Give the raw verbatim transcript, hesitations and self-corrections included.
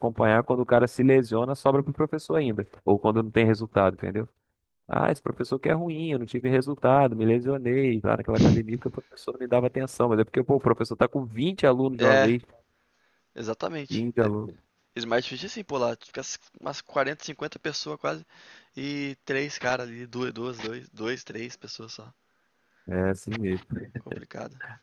acompanhar quando o cara se lesiona, sobra pro professor ainda. Ou quando não tem resultado, entendeu? Ah, esse professor que é ruim, eu não tive resultado, me lesionei lá naquela academia porque o professor não me dava atenção. Mas é porque, pô, o professor tá com vinte alunos de uma É, vez, exatamente. vinte alunos. Smart Fit é assim, pô, lá fica umas quarenta, cinquenta pessoas quase. E três caras ali, duas, duas, dois, dois, três pessoas só. É assim mesmo. Complicado.